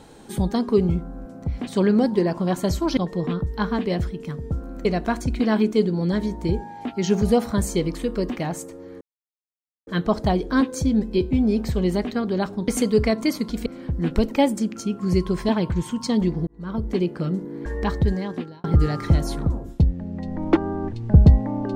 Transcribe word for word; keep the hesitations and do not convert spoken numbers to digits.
sont inconnus. Sur le mode de la conversation contemporain arabe et africain. C'est la particularité de mon invité et je vous offre ainsi avec ce podcast un portail intime et unique sur les acteurs de l'art contemporain. Essayez de capter ce qui fait. Le podcast Diptyque vous est offert avec le soutien du groupe Maroc Télécom, partenaire de l'art et de la création.